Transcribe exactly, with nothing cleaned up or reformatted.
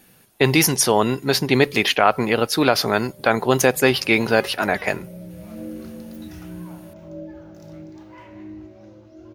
In diesen Zonen müssen die Mitgliedstaaten ihre Zulassungen dann grundsätzlich gegenseitig anerkennen.